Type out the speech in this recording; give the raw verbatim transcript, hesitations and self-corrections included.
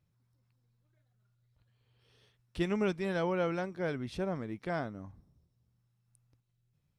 ¿Qué número tiene la bola blanca del billar americano?